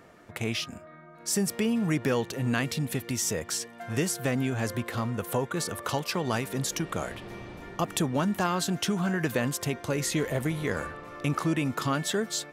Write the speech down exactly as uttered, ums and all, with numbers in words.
location. Since being rebuilt in nineteen fifty-six, this venue has become the focus of cultural life in Stuttgart. Up to one thousand two hundred events take place here every year, including concerts,